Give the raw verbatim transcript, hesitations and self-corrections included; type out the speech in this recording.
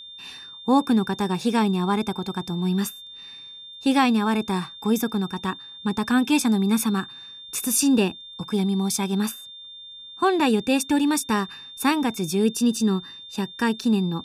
多くの方が被害に遭われたことかと思います。被害に遭われたご遺族の方、また関係者の皆様、謹んでお悔やみ申し上げます。本来予定しておりましたさんがつじゅういちにちのひゃっかい記念の